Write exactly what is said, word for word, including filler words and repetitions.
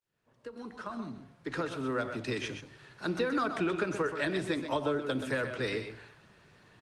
They won't come because of the reputation. And they're not looking for anything other than fair play.